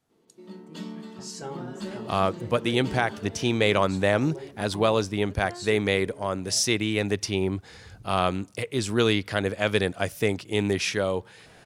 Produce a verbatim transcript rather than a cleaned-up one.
Uh, but the impact the team made on them, as well as the impact they made on the city and the team, um, is really kind of evident, I think, in this show.